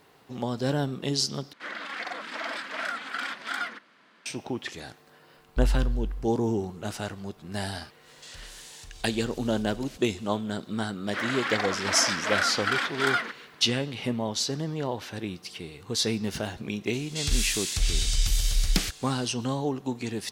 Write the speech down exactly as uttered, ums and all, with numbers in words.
مادرم اذن سکوت کرد، نفرمود برو، نفرمود نه. اگر اونا نبود بهنام محمدی دوازده سیزده ساله تو رو جنگ حماسه نمی آفرید که، حسین فهمیده ای نمی شد که. ما از اونا الگو گرفتیم.